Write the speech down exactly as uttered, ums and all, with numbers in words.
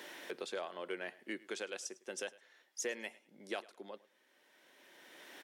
Tosiaan Odyne ykköselle sitten se, sen jatkumo